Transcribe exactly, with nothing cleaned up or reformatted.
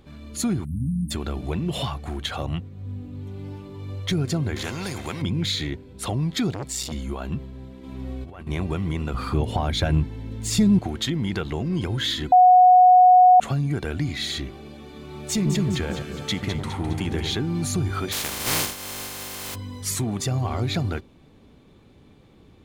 最悠久的文化古城。浙江的人类文明史从这里起源，万年文明的荷花山，千古之谜的龙游石，穿越的历史，见证着这片土地的深邃和神秘。溯江而上的